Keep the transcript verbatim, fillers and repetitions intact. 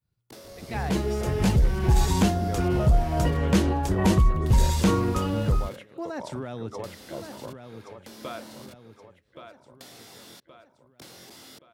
Well, that's relative. Well, that's relative. But, but, but.